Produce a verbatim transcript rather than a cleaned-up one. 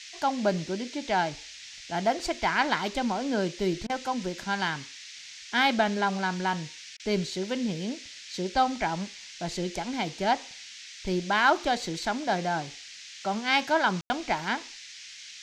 công bình của Đức Chúa Trời, là Đấng sẽ trả lại cho mỗi người tùy theo công việc họ làm. Ai bền lòng làm lành, tìm sự vinh hiển, sự tôn trọng và sự chẳng hề chết, thì báo cho sự sống đời đời. Còn ai có lòng chống trả,